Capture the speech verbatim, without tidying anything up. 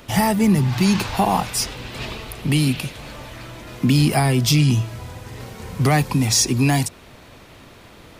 Having a big heart. Big. B I G. Brightness, ignite.